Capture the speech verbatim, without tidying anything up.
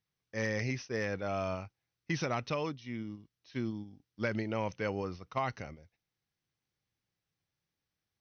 and he said, uh, he said, I told you to let me know if there was a car coming.